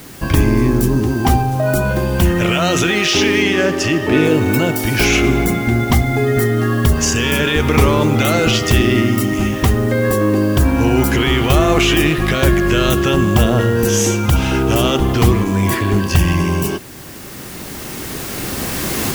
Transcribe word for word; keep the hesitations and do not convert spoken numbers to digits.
Пил, разреши, я тебе напишу серебром дождей, укрывавших когда-то нас от дурных людей.